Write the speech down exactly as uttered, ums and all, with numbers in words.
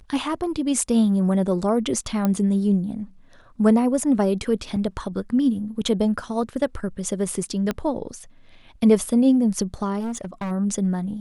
I happened to be staying in one of the largest towns in the Union when I was invited to attend a public meeting which had been called for the purpose of assisting the Poles and of sending them supplies of arms and money.